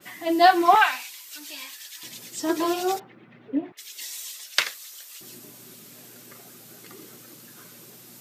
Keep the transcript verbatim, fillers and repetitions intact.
And then more. Okay. So now, yeah.